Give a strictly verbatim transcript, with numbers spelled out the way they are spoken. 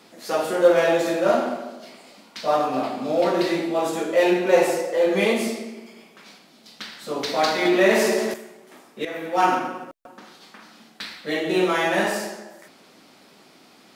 Substitute the values in the formula. Mode is equals to L plus L means so forty plus F one, twenty minus